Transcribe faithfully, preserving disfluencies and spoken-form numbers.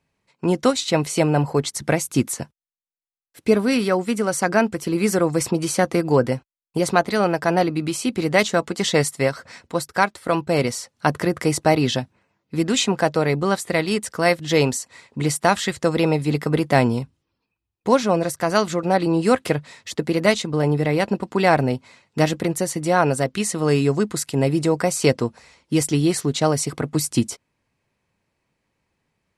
Не то, с чем всем нам хочется проститься. Впервые я увидела Саган по телевизору в восьмидесятые годы. Я смотрела на канале би би си передачу о путешествиях «Postcard from Paris» — «Открытка из Парижа», ведущим которой был австралиец Клайв Джеймс, блиставший в то время в Великобритании. Позже он рассказал в журнале «Нью-Йоркер», что передача была невероятно популярной, даже принцесса Диана записывала ее выпуски на видеокассету, если ей случалось их пропустить.